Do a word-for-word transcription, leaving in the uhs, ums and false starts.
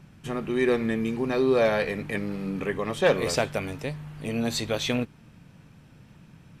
Ya no tuvieron ninguna duda en, en reconocerlo. Exactamente, en una situación